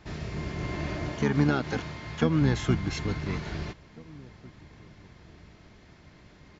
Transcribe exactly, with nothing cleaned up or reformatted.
Терминатор. Темные судьбы смотреть.